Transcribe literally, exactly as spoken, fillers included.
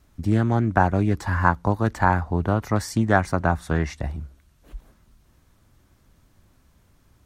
دیمان برای تحقق تعهدات را سی درصد افزایش دهیم.